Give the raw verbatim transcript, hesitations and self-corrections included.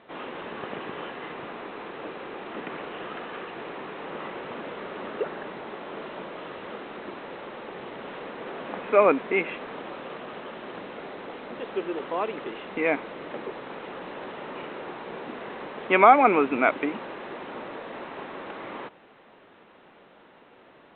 Selling fish. Just good little fighting fish. Yeah. Yeah, my one wasn't that big.